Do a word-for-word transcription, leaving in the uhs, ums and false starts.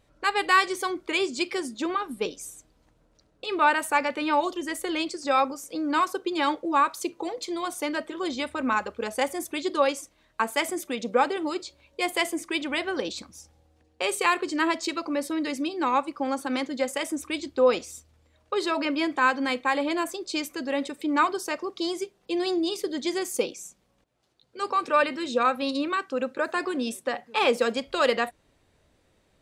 Na verdade, são três dicas de uma vez. Embora a saga tenha outros excelentes jogos, em nossa opinião, o ápice continua sendo a trilogia formada por Assassin's Creed dois, Assassin's Creed Brotherhood e Assassin's Creed Revelations. Esse arco de narrativa começou em dois mil e nove com o lançamento de Assassin's Creed dois. O jogo é ambientado na Itália renascentista durante o final do século quinze e no início do dezesseis. No controle do jovem e imaturo protagonista Ezio Auditore da